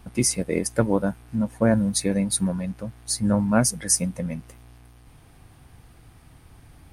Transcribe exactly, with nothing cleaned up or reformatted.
La noticia de esta boda no fue anunciada en su momento, sino más recientemente.